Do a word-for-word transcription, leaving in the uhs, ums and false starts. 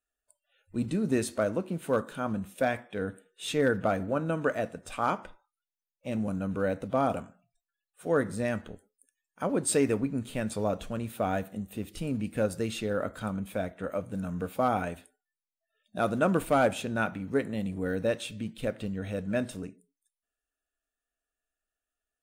We do this by looking for a common factor shared by one number at the top and one number at the bottom. For example, I would say that we can cancel out twenty-five and fifteen because they share a common factor of the number five. Now the number five should not be written anywhere. That should be kept in your head mentally.